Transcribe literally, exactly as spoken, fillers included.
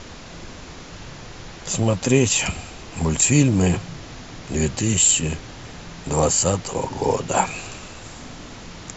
смотреть мультфильмы две тысячи двадцатого года